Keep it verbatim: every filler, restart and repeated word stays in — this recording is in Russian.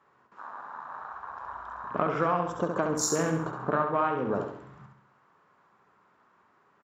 Пожалуйста, консент проваливай.